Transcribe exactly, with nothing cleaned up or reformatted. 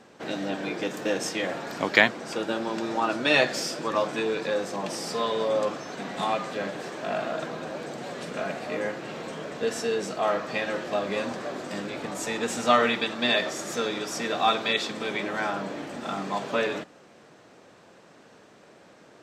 and then we get this here. Okay. So then when we want to mix, what I'll do is I'll solo an object uh, back here. This is our panner plugin, and you can see this has already been mixed, so you'll see the automation moving around. Um, I'll play it.